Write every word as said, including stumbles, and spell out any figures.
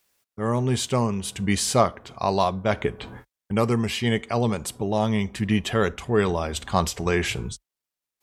There are only stones to be sucked a la Beckett and other machinic elements belonging to deterritorialized constellations.